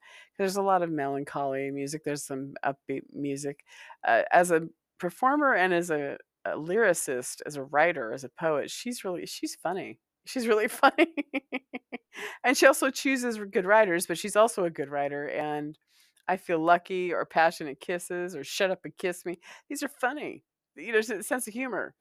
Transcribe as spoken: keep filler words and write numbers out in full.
There's a lot of melancholy music, there's some upbeat music. Uh, as a performer and as a a lyricist, as a writer, as a poet, she's really she's funny. She's really funny. And she also chooses r good writers, but she's also a good writer, and I Feel Lucky or Passionate Kisses or Shut Up and Kiss Me. These are funny. You know, there's a sense of humor.